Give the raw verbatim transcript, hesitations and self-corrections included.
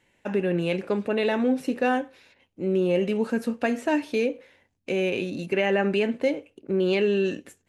pero ni él compone la música, ni él dibuja sus paisajes eh, y, y crea el ambiente, ni él